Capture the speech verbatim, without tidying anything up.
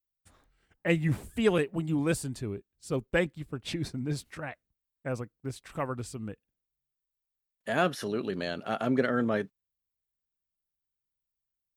and you feel it when you listen to it. So thank you for choosing this track as like this cover to submit. Absolutely, man. I- I'm gonna earn my